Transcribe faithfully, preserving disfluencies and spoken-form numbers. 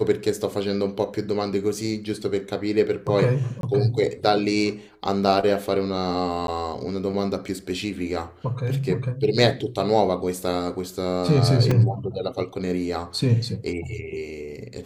perché sto facendo un po' più domande così, giusto per capire, per Ok, poi ok, comunque da lì andare a fare una, una domanda più specifica, ok, ok. perché per me è tutta nuova questa, Sì, sì, questa, sì, il mondo della falconeria sì, sì. e,